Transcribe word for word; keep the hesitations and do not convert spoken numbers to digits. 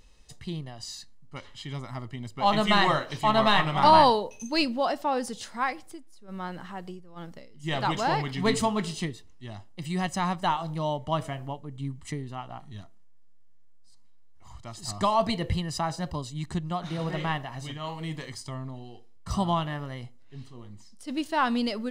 penis. But she doesn't have a penis. But on if a you man. were, if you on were a man. on a man. Oh, wait, what if I was attracted to a man that had either one of those? Yeah, would that which work? one would you Which do? one would you choose? Yeah. If you had to have that on your boyfriend, what would you choose out of that? Yeah. Oh, that's it's tough. Gotta be the penis-sized nipples. You could not deal with a man that has... We a... don't need the external... Come on, Emily. Influence. To be fair, I mean, it would